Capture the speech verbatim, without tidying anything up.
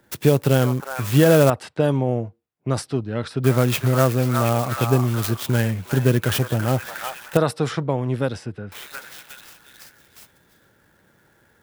Z Piotrem wiele lat temu na studiach. Studiowaliśmy razem na Akademii Muzycznej Fryderyka Chopina. Teraz to już chyba uniwersytet.